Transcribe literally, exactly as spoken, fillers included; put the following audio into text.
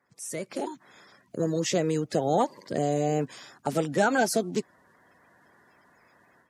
סקר, הם אמרו שהן מיותרות, אבל גם לעשות בדיקות,